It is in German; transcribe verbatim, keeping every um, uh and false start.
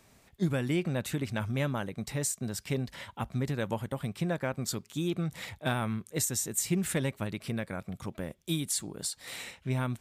Überlegen natürlich nach mehrmaligen Testen, das Kind ab Mitte der Woche doch in den Kindergarten zu geben. Ähm, ist das jetzt hinfällig, weil die Kindergartengruppe eh zu ist? Wir haben